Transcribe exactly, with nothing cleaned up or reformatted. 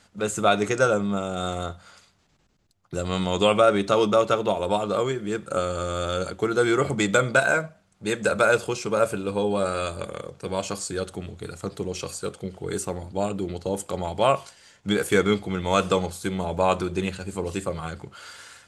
بس بعد كده لما لما الموضوع بقى بيطول بقى وتاخدوا على بعض قوي، بيبقى كل ده بيروح وبيبان بقى، بيبدأ بقى تخشوا بقى في اللي هو طباع شخصياتكم وكده. فانتوا لو شخصياتكم كويسة مع بعض ومتوافقة مع بعض، بيبقى فيها بينكم المودة ومبسوطين مع بعض والدنيا خفيفة ولطيفة معاكم.